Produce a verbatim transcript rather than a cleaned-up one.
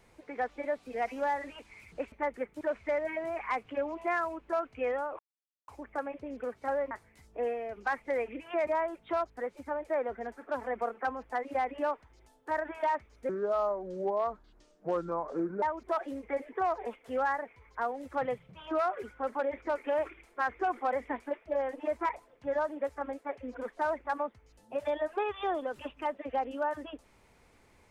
Peloteros y Garibaldi, esta que solo se debe a que un auto quedó justamente incrustado en la eh, base de griera, hecho precisamente de lo que nosotros reportamos a diario, pérdidas de agua. Bueno, el... el auto intentó esquivar a un colectivo y fue por eso que pasó por esa especie de grieta y quedó directamente incrustado. Estamos en el medio de lo que es calle Garibaldi,